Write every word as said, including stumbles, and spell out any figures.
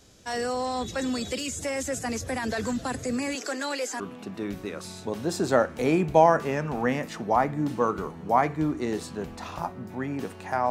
Pues muy tristes, están esperando algún parte médico, no les han... To do this. Well, this is our A Bar Inn Ranch Wagyu burger. Wagyu is the top breed of cow.